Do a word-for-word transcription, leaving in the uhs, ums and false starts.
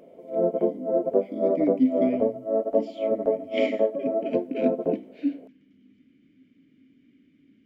How do you define destroy?